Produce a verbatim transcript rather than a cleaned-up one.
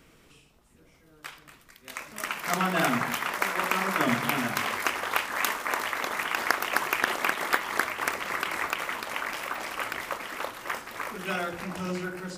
Come on down. Come on down. Come on down. We've got our composer, Chris